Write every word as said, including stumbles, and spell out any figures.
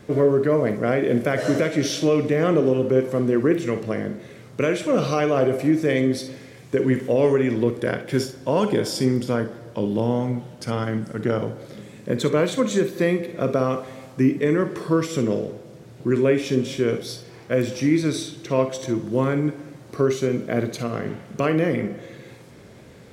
where we're going, right? In fact, we've actually slowed down a little bit from the original plan. But I just want to highlight a few things that we've already looked at, because August seems like a long time ago. And so, but I just want you to think about the interpersonal relationships as Jesus talks to one person at a time by name.